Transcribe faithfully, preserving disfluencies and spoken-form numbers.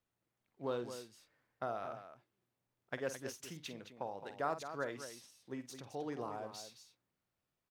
was, uh, I guess, this teaching of Paul, that God's grace leads to holy lives